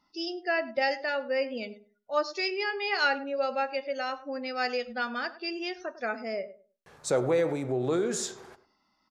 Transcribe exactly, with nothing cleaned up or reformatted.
चीन का delta variant Australia में आलमी वबा के खिलाफ होने वाले इक़दामात के लिए खतरा है. So where we will lose